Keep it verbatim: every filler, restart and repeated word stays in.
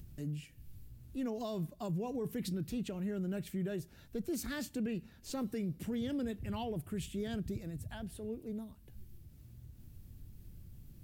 you know, of, of what we're fixing to teach on here in the next few days, that this has to be something preeminent in all of Christianity, and it's absolutely not.